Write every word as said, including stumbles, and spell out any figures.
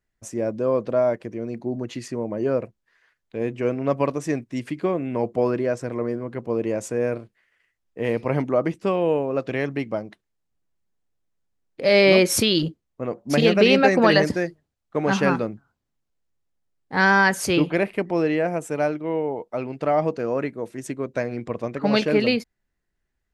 capacidad de otra que tiene un I Q muchísimo mayor. Entonces, yo en un aporte científico no podría hacer lo mismo que podría hacer, eh, por ejemplo, ¿has visto la teoría del Big Bang? ¿No? Eh, sí, Bueno, sí, el imagínate a alguien tan Bima como las... inteligente como Ajá. Sheldon. Ah, ¿Tú sí, crees que podrías hacer algo, algún trabajo teórico, físico tan importante como como el que él Sheldon? hizo.